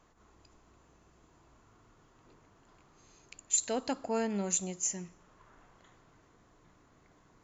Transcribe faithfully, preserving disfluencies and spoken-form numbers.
что такое ножницы